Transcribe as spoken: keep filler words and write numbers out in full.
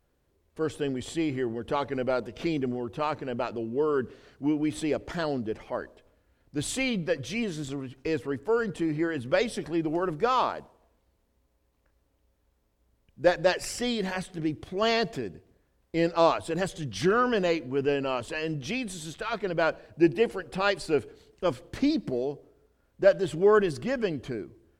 First thing we see here, when we're talking about the kingdom, when we're talking about the word, we see a pounded heart. The seed that Jesus is referring to here is basically the word of God. That, that seed has to be planted in us. It has to germinate within us. And Jesus is talking about the different types of, of people that this word is given to.